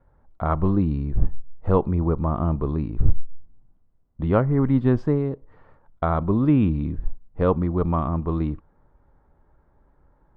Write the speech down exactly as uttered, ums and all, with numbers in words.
I believe. Help me with my unbelief. Do y'all hear what he just said? I believe. Help me with my unbelief.